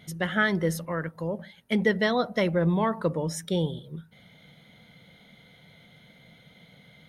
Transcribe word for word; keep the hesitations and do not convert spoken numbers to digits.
behind this article and developed a remarkable scheme.